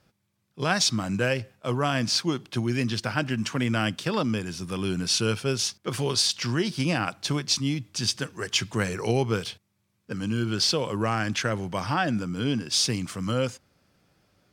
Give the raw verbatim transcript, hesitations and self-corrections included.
Last Monday, Orion swooped to within just one hundred twenty-nine kilometres of the lunar surface before streaking out to its new distant retrograde orbit. The manoeuvre saw Orion travel behind the Moon as seen from Earth,